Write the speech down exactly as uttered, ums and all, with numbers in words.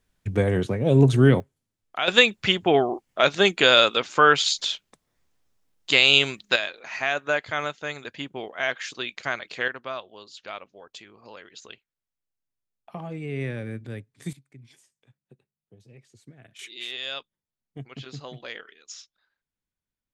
better. It's like, oh, it looks real. I think people, I think uh, the first game that had that kind of thing that people actually kind of cared about was God of War two, hilariously. Oh yeah, like there's X to smash. Yep, which is hilarious.